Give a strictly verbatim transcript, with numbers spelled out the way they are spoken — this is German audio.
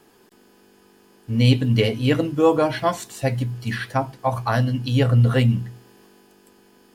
Neben der Ehrenbürgerschaft vergibt die Stadt auch einen Ehrenring.